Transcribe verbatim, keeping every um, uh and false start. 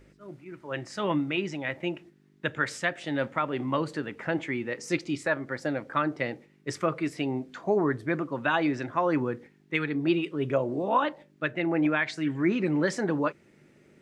So beautiful and so amazing. I think the perception of probably most of the country that sixty-seven percent of content is focusing towards biblical values in Hollywood, they would immediately go, what? But then when you actually read and listen to what